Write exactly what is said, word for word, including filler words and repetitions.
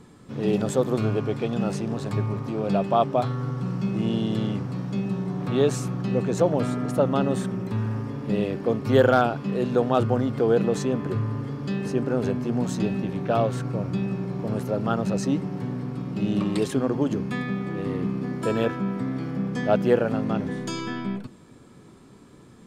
Eh, nosotros desde pequeños nacimos en el cultivo de la papa y, y es lo que somos. Estas manos eh, con tierra es lo más bonito verlo siempre. Siempre nos sentimos identificados con, con nuestras manos así y es un orgullo eh, tener la tierra en las manos.